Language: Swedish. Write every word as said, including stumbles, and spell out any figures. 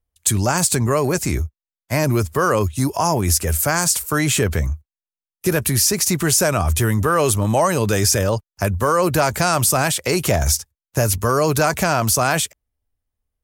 to last and grow with you. And with Burrow, you always get fast, free shipping. Get up to sixty percent off during Burrow's Memorial Day sale at burrow dot com slash A C A S T. That's burrow dot com slash